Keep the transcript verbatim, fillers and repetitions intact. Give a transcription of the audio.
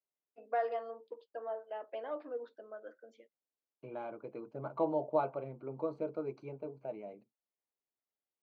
valgan un poquito más la pena o que me gusten más las canciones. Claro, que te guste más. ¿Como cuál? Por ejemplo, un concierto de quién te gustaría ir.